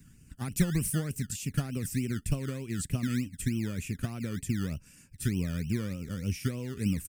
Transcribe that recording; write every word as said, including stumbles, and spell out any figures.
October fourth at the Chicago Theater, Toto is coming to uh, Chicago to uh, to uh, do a, a show in the